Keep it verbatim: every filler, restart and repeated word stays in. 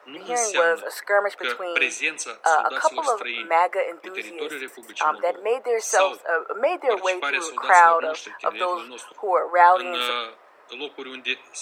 The hearing was a skirmish between uh, a couple of MAGA enthusiasts um, that made themselves uh, made their way through a crowd of, of those who were rallying.